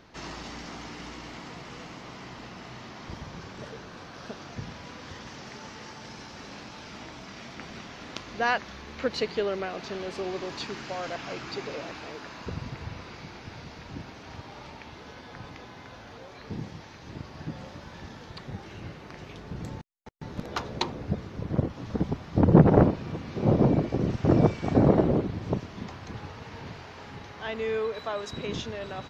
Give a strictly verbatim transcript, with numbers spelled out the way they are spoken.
That particular mountain is a little too far to hike today, I think. I knew if I was patient enough